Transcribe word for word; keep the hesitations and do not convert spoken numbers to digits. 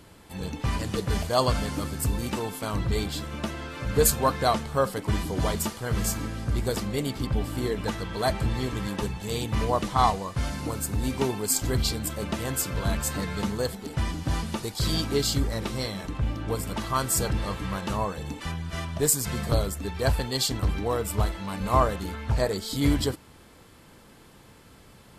and the, and the development of its legal foundation. This worked out perfectly for white supremacy because many people feared that the black community would gain more power once legal restrictions against blacks had been lifted. The key issue at hand was the concept of minority. This is because the definition of words like minority had a huge effect